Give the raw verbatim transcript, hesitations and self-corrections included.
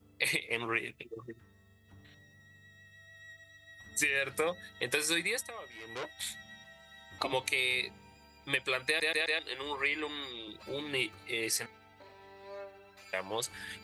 en, re- en ¿cierto? Entonces hoy día estaba viendo como que me plantean en un reel un, un eh, escenario, digamos,